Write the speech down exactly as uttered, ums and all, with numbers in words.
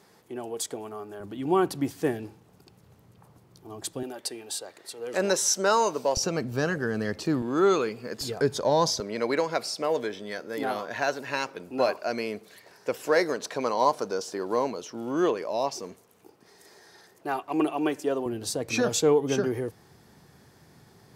you know, what's going on there. But you want it to be thin, and I'll explain that to you in a second. So there's and one. The smell of the balsamic vinegar in there too, really, it's yeah. it's awesome. You know, we don't have smell-o-vision yet. You no. know, it hasn't happened. No. But I mean, the fragrance coming off of this, the aroma is really awesome. Now I'm gonna I'll make the other one in a second. Sure. I'll show you what we're gonna sure. do here.